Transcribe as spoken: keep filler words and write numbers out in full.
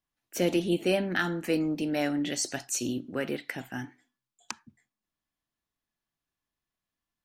Dydy hi ddim am fynd i mewn i'r ysbyty wedi'r cyfan.